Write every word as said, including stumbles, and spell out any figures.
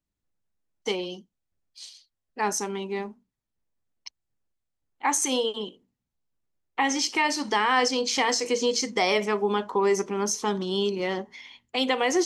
Sei. Nossa, amiga. Assim, a gente quer ajudar, a gente acha que a gente deve alguma coisa para nossa família. Ainda mais a